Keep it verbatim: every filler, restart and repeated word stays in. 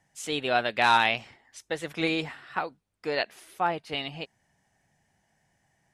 see the other guy, specifically how good at fighting he